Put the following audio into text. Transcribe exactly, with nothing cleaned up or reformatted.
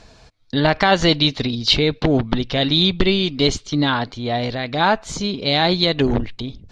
La casa editrice pubblica libri destinati ai ragazzi e agli adulti.